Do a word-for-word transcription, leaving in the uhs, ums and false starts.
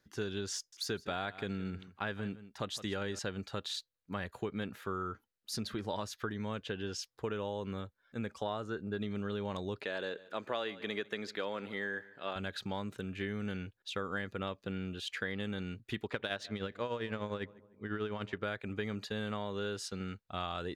to just sit back, and I haven't touched the ice, I haven't touched my equipment for since we lost pretty much. I just put it all in the in the closet and didn't even really want to look at it. I'm probably going to get things going here uh, next month in June and start ramping up and just training. And people kept asking me like, oh, you know, like we really want you back in Binghamton and all this. And uh, they,